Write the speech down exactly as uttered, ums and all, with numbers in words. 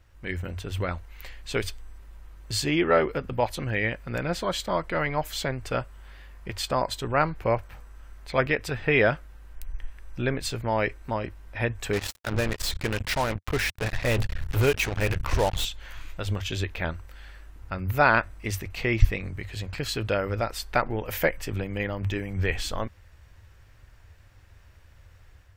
movement as well. So it's zero at the bottom here, and then as I start going off center, it starts to ramp up till I get to here, the limits of my, my head twist, and then it's going to try and push the head, the virtual head, across as much as it can. And that is the key thing, because in Cliffs of Dover, that's, that will effectively mean I'm doing this. I'm